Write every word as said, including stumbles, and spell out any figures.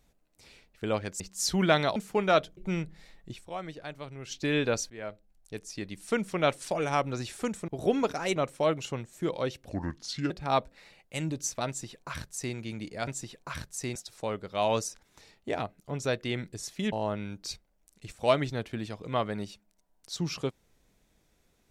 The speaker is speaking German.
Ich will auch jetzt nicht zu lange auf fünfhundert. Ich freue mich einfach nur still, dass wir jetzt hier die fünfhundert voll haben, dass ich fünfhundert rumreihundert Folgen schon für euch produziert habe. Ende zwanzig achtzehn ging die zwanzig achtzehn Folge raus. Ja, und seitdem ist viel. Und ich freue mich natürlich auch immer, wenn ich Zuschriften